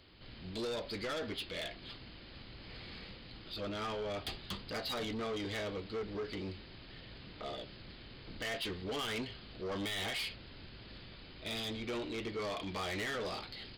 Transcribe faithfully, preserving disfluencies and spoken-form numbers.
blow up the garbage bag. So now uh, that's how you know you have a good working uh, batch of wine or mash, and you don't need to go out and buy an airlock.